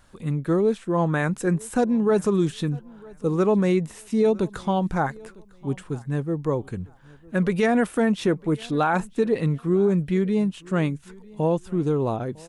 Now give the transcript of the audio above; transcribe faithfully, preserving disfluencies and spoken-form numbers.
In girlish romance and sudden resolution, the little maid sealed a compact which was never broken, and began a friendship which lasted and grew in beauty and strength all through their lives.